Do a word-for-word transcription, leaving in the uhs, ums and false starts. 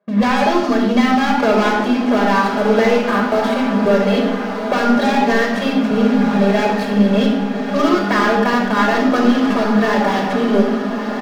जाडो महिनामा प्रवासी चराहरूलाई आकर्षित गर्ने सन्त्रागाछी झिल भनेर चिनिने ठुलो तालका कारण पनि सन्त्रागाछी लोक